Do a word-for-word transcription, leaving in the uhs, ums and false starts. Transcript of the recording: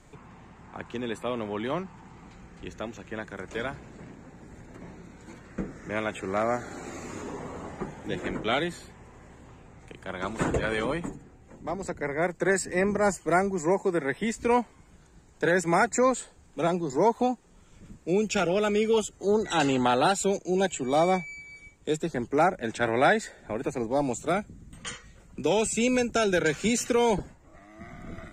aquí en el estado de Nuevo León. Y estamos aquí en la carretera. Vean la chulada de ejemplares que cargamos el día de hoy. Vamos a cargar tres hembras Brangus rojo de registro, tres machos Brangus rojo, un charol, amigos, un animalazo, una chulada este ejemplar, el charolais. Ahorita se los voy a mostrar. Dos Simmental de registro,